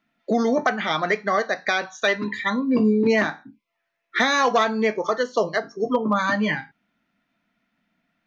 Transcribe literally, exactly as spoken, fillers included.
กูรู้ว่าปัญหามันเล็กน้อยแต่การเซ็นครั้งหนึ่งเนี่ยห้าวันเนี่ยกว่าเขาจะส่งแอปพูฟลงมาเนี่ย